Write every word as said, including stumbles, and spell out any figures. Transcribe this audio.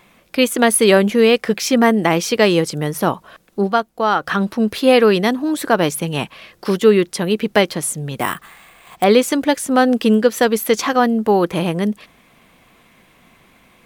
크리스마스 연휴에 극심한 날씨가 이어지면서 우박과 강풍 피해로 인한 홍수가 발생해 구조 요청이 빗발쳤습니다. 앨리슨 플렉스먼 긴급서비스 차관보 대행은